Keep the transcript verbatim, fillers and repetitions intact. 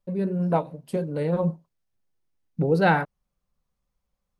Viên đọc chuyện đấy không? Bố già.